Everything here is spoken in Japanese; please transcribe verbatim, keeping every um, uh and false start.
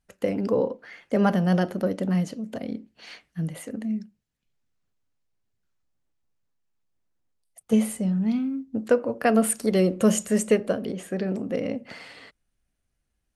ろくてんご でまだなな届いてない状態なんですよね。ですよね。どこかのスキルに突出してたりするので、